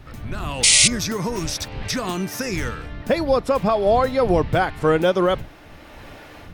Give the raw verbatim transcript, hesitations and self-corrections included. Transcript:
Now, here's your host, John Thayer. Hey, what's up? How are you? We're back for another episode.